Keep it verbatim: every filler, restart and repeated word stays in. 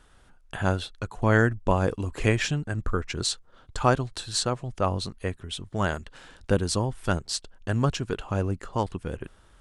has acquired by location and purchase title to several thousand acres of land that is all fenced and much of it highly cultivated.